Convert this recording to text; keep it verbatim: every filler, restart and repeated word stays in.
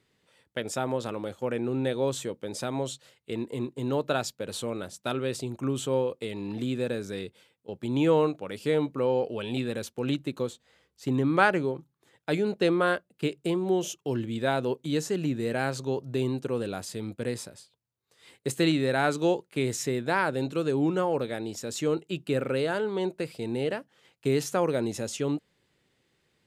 Pensamos a lo mejor en un negocio, pensamos en, en, en otras personas, tal vez incluso en líderes de opinión, por ejemplo, o en líderes políticos. Sin embargo, hay un tema que hemos olvidado y es el liderazgo dentro de las empresas. Este liderazgo que se da dentro de una organización y que realmente genera que esta organización